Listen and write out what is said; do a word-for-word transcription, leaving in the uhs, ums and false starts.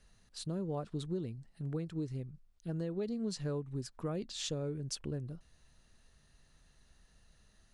Snow White was willing and went with him, and their wedding was held with great show and splendour.